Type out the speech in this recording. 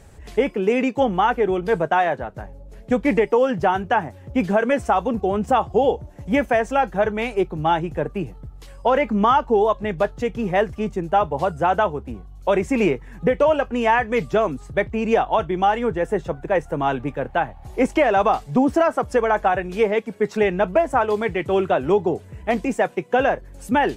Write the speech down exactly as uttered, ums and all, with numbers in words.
एक लेडी को मां के रोल में बताया जाता है, क्योंकि डेटोल जानता है कि घर में साबुन कौन सा हो, यह फैसला घर में एक मां ही करती है। और एक मां को अपने बच्चे की हेल्थ की चिंता बहुत ज्यादा होती है और इसीलिए डेटोल अपनी एड में जर्म्स, बैक्टीरिया और बीमारियों जैसे शब्द का इस्तेमाल भी करता है। इसके अलावा दूसरा सबसे बड़ा कारण यह है कि पिछले नब्बे सालों में डेटोल का लोगो, एंटीसेप्टिक कलर, स्मेल